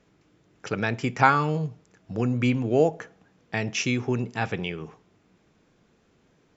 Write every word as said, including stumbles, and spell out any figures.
Clementi Town, Moonbeam Walk and Chee Hoon Avenue